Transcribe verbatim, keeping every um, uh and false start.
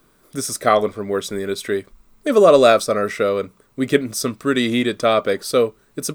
This is Colin from Worse in the Industry. We have a lot of laughs on our show, and we get into some pretty heated topics, so it's a